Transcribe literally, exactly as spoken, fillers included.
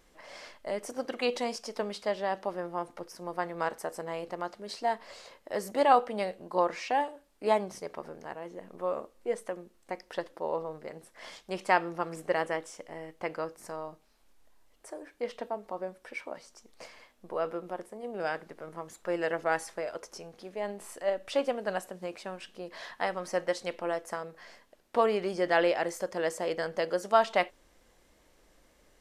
Co do drugiej części, to myślę, że powiem Wam w podsumowaniu marca, co na jej temat myślę. Zbiera opinie gorsze. Ja nic nie powiem na razie, bo jestem tak przed połową, więc nie chciałabym Wam zdradzać tego, co, co już jeszcze Wam powiem w przyszłości. Byłabym bardzo niemiła, gdybym Wam spoilerowała swoje odcinki, więc przejdziemy do następnej książki, a ja Wam serdecznie polecam. Po Lilith idzie dalej Arystotelesa i Dantego, zwłaszcza jak